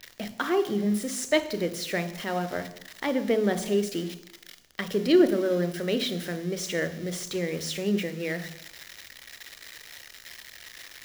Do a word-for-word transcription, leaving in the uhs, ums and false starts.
If I'd even suspected its strength, however, I'd have been less hasty. I could do with a little information from Mister Mysterious Stranger here.